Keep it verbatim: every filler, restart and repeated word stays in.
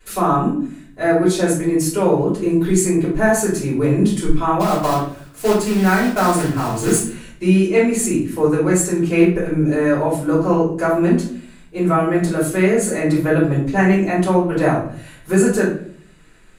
farm, uh, which has been installed, increasing capacity wind to power about forty-nine thousand houses. The M E C for the Western Cape um, uh, of Local Government, Environmental Affairs and Development Planning, Anatol Bedell, visited